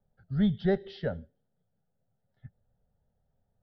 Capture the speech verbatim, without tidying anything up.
rejection.